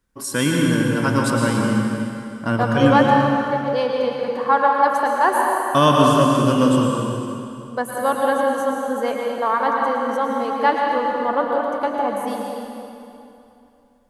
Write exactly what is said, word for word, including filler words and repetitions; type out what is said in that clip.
تسعين حاجة وسبعين. أنا طب دلوقتي بتكلم. بتعمل ايه؟ بتحرك نفسك بس؟ اه بالظبط، ده اللي أقصده. بس برضه لازم نظام غذائي، لو عملت نظام كلت واتمرنت ورحت كلت هتزيد.